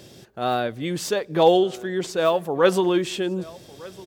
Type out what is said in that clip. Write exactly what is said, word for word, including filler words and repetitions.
Uh, if you set goals for yourself, a resolution